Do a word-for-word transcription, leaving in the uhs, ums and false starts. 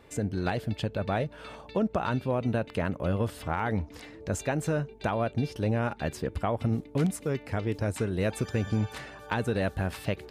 sind live im Chat dabei und beantworten dort gern eure Fragen. Das Ganze dauert nicht länger, als wir brauchen, unsere Kaffeetasse leer zu trinken. Also der perfekte